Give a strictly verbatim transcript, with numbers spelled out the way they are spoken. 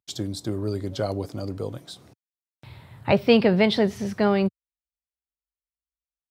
students do a really good job with in other buildings. I think eventually this is going